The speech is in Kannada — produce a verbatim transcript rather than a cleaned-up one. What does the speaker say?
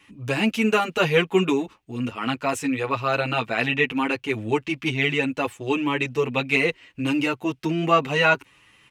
ಬ್ಯಾಂಕಿಂದ ಅಂತ ಹೇಳ್ಕೊಂಡು ಒಂದ್ ಹಣಕಾಸಿನ್ ವ್ಯವಹಾರನ ವ್ಯಾಲಿಡೇಟ್ ಮಾಡಕ್ಕೆ ಒ.ಟಿ.ಪಿ. ಹೇಳಿ ಅಂತ ಫೋನ್ ಮಾಡಿದ್ದೋರ್ ಬಗ್ಗೆ ನಂಗ್ಯಾಕೋ ತುಂಬಾ ಭಯ ಆಗ್.